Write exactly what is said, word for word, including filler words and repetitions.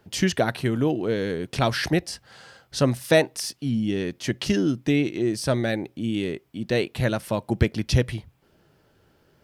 tysk arkeolog øh, Klaus Schmidt, som fandt i øh, Tyrkiet det, øh, som man i, øh, i dag kalder for Göbekli Tepe.